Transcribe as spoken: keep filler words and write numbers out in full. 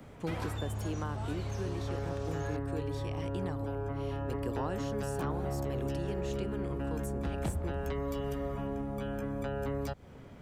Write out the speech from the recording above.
Punkt ist das Thema willkürliche und unwillkürliche Erinnerung mit Geräuschen, Sounds, Melodien, Stimmen und kurzen Texten.